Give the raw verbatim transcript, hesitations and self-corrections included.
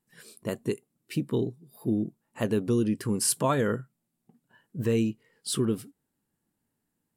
that the people who had the ability to inspire, they sort of